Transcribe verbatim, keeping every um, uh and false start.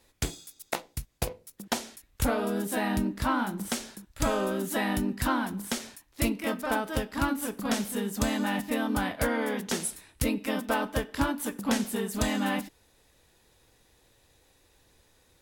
Pros and cons, pros and cons. Think about the consequences when I feel my urges. Think about the consequences when I